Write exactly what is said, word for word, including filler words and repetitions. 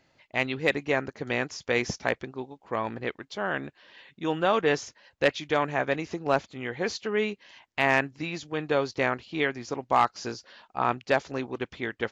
and you hit again the command space, type in Google Chrome, and hit return, you'll notice that you don't have anything left in your history, and these windows down here, these little boxes, um, definitely would appear different.